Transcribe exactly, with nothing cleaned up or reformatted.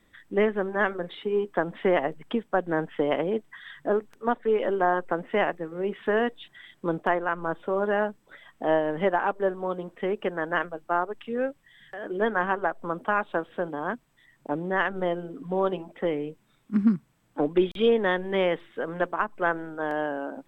لازم نعمل شيء تنساعد. كيف بدنا نساعد؟ ما في إلا تنساعد الريسيرش من تايلا ماسورا. آه هذا قبل المورنينج تي كنا نعمل باربيكيو. لنا هلأ ثمانية عشر سنة بنعمل مورنينج تي، وبيجينا الناس بنبعث لهم